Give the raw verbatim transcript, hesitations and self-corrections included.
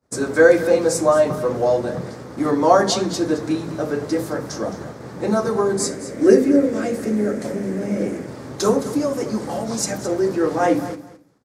It's a very famous line from Walden. You're marching to the beat of a different drum. In other words, live your life in your own way. Don't feel that you always have to live your life